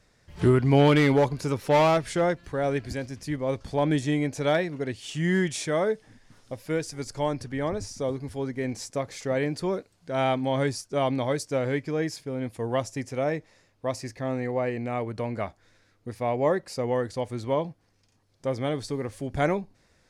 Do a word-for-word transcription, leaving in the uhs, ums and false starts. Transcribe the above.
Good morning and welcome to the Fire Up Show, proudly presented to you by the Plumbers Union today. We've got a huge show, a first of its kind to be honest, so looking forward to getting stuck straight into it. Uh, my host, I'm um, the host, uh, Hercules, filling in for Rusty today. Rusty's currently away in uh, Wodonga with uh, Warwick, so Warwick's off as well. Doesn't matter, we've still got a full panel.